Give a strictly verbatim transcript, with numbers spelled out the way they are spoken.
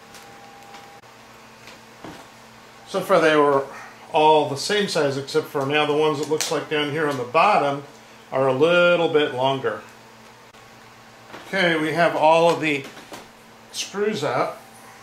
So far they were all the same size, except for now the ones that looks like down here on the bottom are a little bit longer. Okay, we have all of the screws out.